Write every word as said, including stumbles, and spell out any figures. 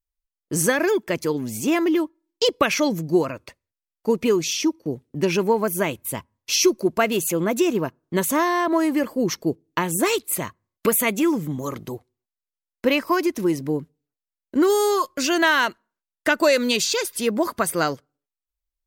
зарыл котел в землю и пошел в город. Купил щуку да живого зайца. Щуку повесил на дерево, на самую верхушку, а зайца посадил в морду. Приходит в избу. «Ну, жена, какое мне счастье Бог послал!